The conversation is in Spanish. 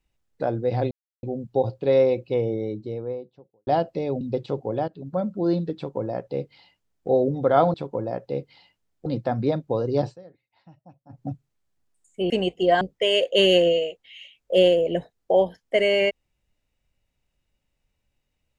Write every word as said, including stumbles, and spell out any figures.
tal vez algún postre que lleve chocolate, un de chocolate, un buen pudín de chocolate o un brownie de chocolate, y también podría ser. Sí, definitivamente eh, eh, los postres